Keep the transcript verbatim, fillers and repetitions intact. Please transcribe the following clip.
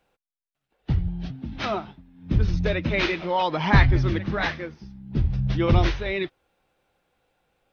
Uh, this is dedicated to all the hackers and the crackers. You know what I'm saying?